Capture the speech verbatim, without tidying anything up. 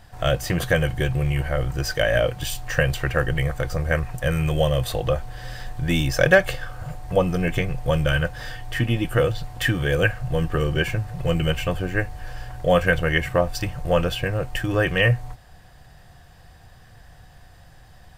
Uh, it seems kind of good when you have this guy out, just transfer targeting effects on him. And then the one of Solda. The side deck, one Thunder King, one Dyna, two D D Crows, two Veiler, one Prohibition, one Dimensional Fissure, one Transmigration Prophecy, one Destino, two Light Mirror.